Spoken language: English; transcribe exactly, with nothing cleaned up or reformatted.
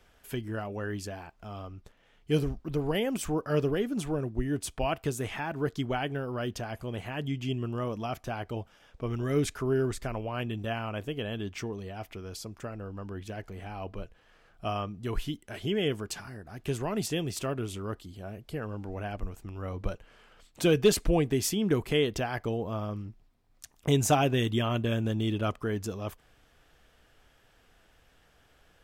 figure out where he's at. Um, you know, the the Rams were or the Ravens were in a weird spot because they had Ricky Wagner at right tackle and they had Eugene Monroe at left tackle, but Monroe's career was kind of winding down. I think it ended shortly after this. I'm trying to remember exactly how, but um, you know, he he may have retired because Ronnie Stanley started as a rookie. I can't remember what happened with Monroe, but so at this point they seemed okay at tackle. Um, inside they had Yanda and then needed upgrades at left.